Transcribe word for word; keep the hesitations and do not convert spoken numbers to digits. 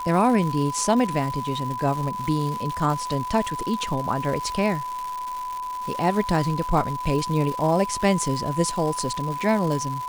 There are indeed some advantages in the government being in constant touch with each home under its care. The advertising department pays nearly all expenses of this whole system of journalism.